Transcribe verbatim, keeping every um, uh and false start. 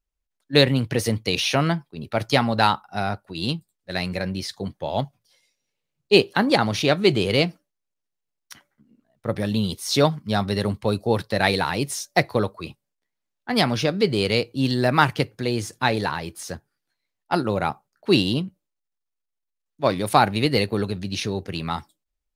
learning presentation, quindi partiamo da uh, qui, ve la ingrandisco un po', e andiamoci a vedere, proprio all'inizio, andiamo a vedere un po' i quarter highlights, eccolo qui. Andiamoci a vedere il marketplace highlights. Allora, qui voglio farvi vedere quello che vi dicevo prima.